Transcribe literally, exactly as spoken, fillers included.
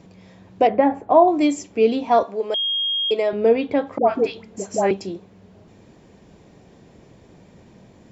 But does all this really help women in a meritocratic society?